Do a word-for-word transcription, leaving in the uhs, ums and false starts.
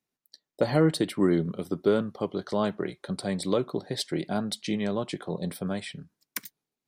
The Heritage Room of the Bern Public Library contains local history and genealogical information.